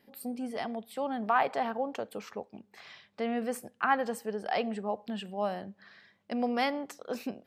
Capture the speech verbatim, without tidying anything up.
nutzen, diese Emotionen weiter herunterzuschlucken. Denn wir wissen alle, dass wir das eigentlich überhaupt nicht wollen. Im Moment